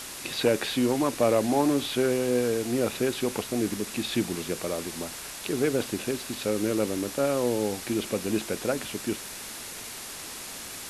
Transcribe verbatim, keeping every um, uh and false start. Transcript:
σε αξίωμα παρά μόνο σε μια θέση όπως ήταν η Δημοτική Σύμβουλος, για παράδειγμα. Και βέβαια στη θέση της ανέλαβε μετά ο κ. Παντελής Πετράκης, ο οποίος